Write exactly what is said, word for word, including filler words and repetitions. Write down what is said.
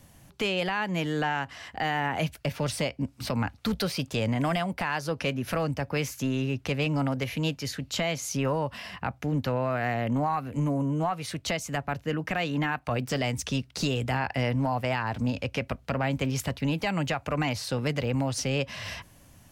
Tela nella, eh, e, e forse insomma tutto si tiene. Non è un caso che di fronte a questi che vengono definiti successi o appunto eh, nuovi, nu, nuovi successi da parte dell'Ucraina, poi Zelensky chieda eh, nuove armi, e che pro- probabilmente gli Stati Uniti hanno già promesso. Vedremo se